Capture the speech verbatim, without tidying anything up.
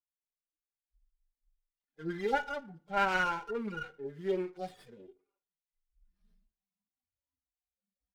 Ewia abu paa, uma ewiem afro.